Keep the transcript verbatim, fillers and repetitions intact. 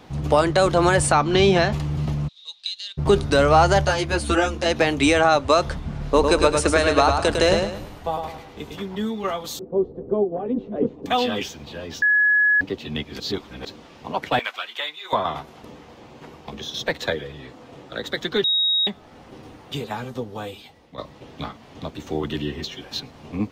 Point out हमारे सामने ही है। ओके, इधर कुछ दरवाजा टाइप है, सुरंग टाइप एंड हियर है बग। ओके, बग से पहले बात करते हैं। If you knew where I was supposed to go, why didn't you just tell me? Jason, Jason, get your knickers a suit in it. I'm not playing a bloody game, you are. I'm just a spectator here. I expect a good Get out of the way. Well, no, not before we give you a history lesson. Hmm?